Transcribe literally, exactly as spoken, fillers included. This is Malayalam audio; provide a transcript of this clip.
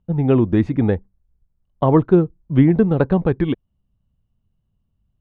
നിങ്ങൾ ഉദ്ദേശിക്കുന്നേ? അവൾക്ക് വീണ്ടും നടക്കാൻ പറ്റില്ലേ?